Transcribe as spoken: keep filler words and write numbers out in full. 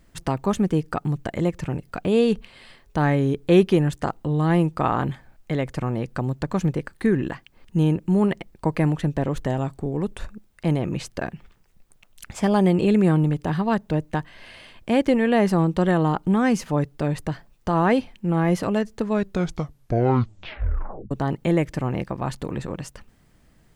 kiinnostaa kosmetiikka, mutta elektroniikka ei, tai ei kiinnosta lainkaan elektroniikka, mutta kosmetiikka kyllä, niin mun kokemuksen perusteella kuulut enemmistöön. Sellainen ilmiö on nimittäin havaittu, että Eetyn yleisö on todella naisvoittoista tai naisoletettu voittoista, puhutaan elektroniikan vastuullisuudesta.